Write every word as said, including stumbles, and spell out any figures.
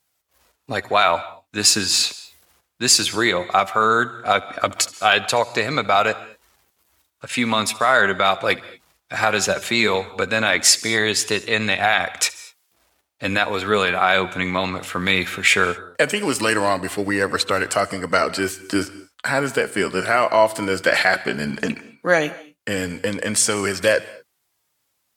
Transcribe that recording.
like, wow, this is, this is real. I've heard, I, I've, I had talked to him about it a few months prior to about like, how does that feel? But then I experienced it in the act. And that was really an eye-opening moment for me, for sure. I think it was later on before we ever started talking about just, just how does that feel? How often does that happen? And, and right. And, and and so is that